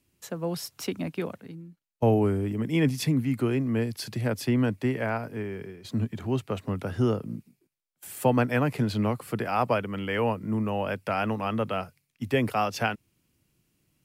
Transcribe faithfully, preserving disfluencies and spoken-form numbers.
så vores ting er gjort inden. Og øh, jamen, en af de ting, vi er gået ind med til det her tema, det er øh, sådan et hovedspørgsmål, der hedder, får man anerkendelse nok for det arbejde, man laver, nu når at der er nogle andre, der i den grad tager